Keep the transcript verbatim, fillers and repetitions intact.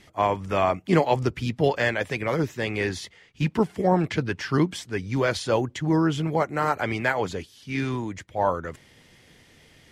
of the, you know, of the people. And I think another thing is he performed to the troops, the U S O tours and whatnot. I mean, that was a huge part of